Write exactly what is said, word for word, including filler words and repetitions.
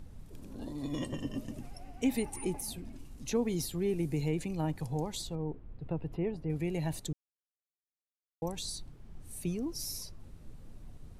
If it, it's Joey is really behaving like a horse, so the puppeteers, they really have to horse feels.